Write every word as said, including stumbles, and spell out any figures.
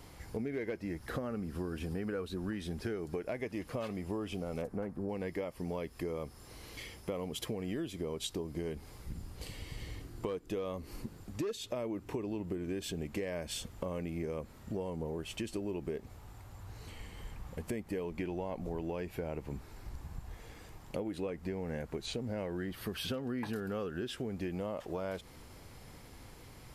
Well, maybe I got the economy version. Maybe that was the reason too. But I got the economy version on that. The one I got from like uh, about almost twenty years ago. It's still good. But uh, this, I would put a little bit of this in the gas on the uh, lawnmowers, just a little bit. I think they'll get a lot more life out of them. I always like doing that, but somehow, for some reason or another, this one did not last.